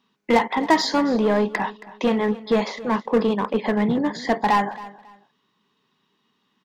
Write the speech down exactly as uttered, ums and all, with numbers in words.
Las plantas son dioicas, tienen pies masculinos y femeninos separados.